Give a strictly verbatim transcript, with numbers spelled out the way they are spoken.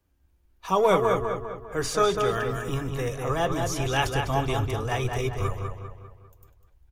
However, her sojourn in the Arabian Sea lasted only until late April.